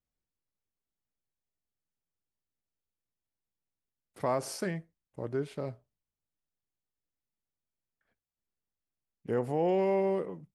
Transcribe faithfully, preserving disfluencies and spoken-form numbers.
Faço sim, pode deixar. Eu vou.